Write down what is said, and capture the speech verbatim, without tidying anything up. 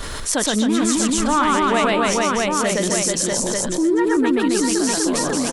Such nasty, dry ways, will never make you successful.